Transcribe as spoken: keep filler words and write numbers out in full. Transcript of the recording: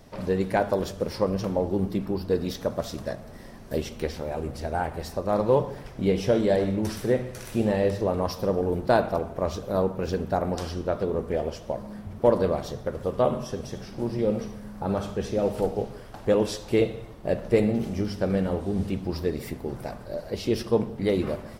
dedicat a les persones amb algun tipus de discapacitat, que es realitzarà aquesta tardor, i això ja il·lustra quina és la nostra voluntat al presentar-nos a Ciutat Europea a l'esport. Esport de base per tothom, sense exclusions, amb especial foco pels que tenen justament algun tipus de dificultat. Així és com Lleida.